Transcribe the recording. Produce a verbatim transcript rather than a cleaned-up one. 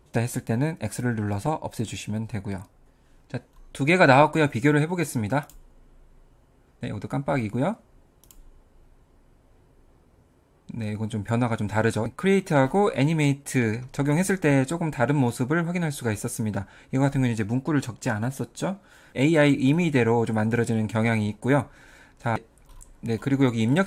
했을 때는 X를 눌러서 없애주시면 되고요. 자, 두 개가 나왔고요. 비교를 해보겠습니다. 네, 이것도 깜빡이고요. 네, 이건 좀 변화가 좀 다르죠. 크리에이트하고 애니메이트 적용했을 때 조금 다른 모습을 확인할 수가 있었습니다. 이거 같은 경우는 이제 문구를 적지 않았었죠. 에이아이 임의대로 좀 만들어지는 경향이 있고요. 자, 네, 그리고 여기 입력